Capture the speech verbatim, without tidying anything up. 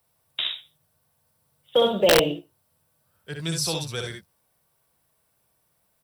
Salisbury. It means Salisbury.